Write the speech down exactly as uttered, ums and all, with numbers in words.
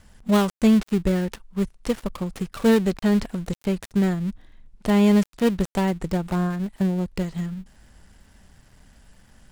While Saint Hubert with difficulty cleared the tent of the Sheikh's men, Diana stood beside the divan and looked at him.